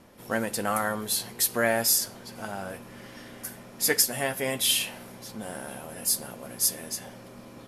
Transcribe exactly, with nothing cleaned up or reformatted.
Remington Arms Express, uh, six and a half inch. No, that's not what it says.